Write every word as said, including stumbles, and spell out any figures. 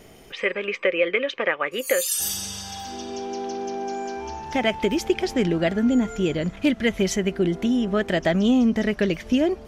Observa el historial de los paraguayitos. Características del lugar donde nacieron, el proceso de cultivo, tratamiento, recolección